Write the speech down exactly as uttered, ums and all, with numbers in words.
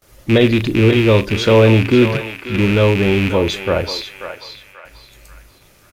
made it illegal to sell any good below the invoice price.